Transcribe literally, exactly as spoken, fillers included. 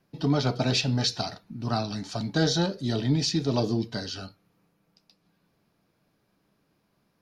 Els símptomes apareixen més tard, durant la infantesa i a l'inici de l'adultesa.